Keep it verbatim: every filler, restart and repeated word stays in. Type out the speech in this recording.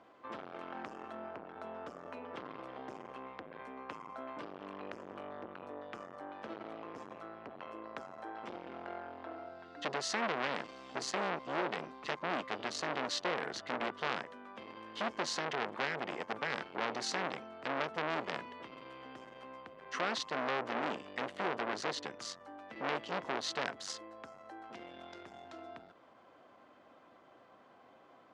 To descend a ramp, the same yielding technique of descending stairs can be applied. Keep the center of gravity at the back while descending, and let the knee bend. Trust and load the knee and feel the resistance. Make equal steps.